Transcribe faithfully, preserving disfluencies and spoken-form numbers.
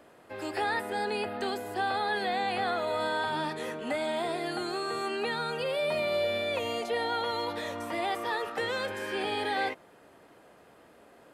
그 가슴이 또 설레어와 내 운명이죠. 세상 끝이라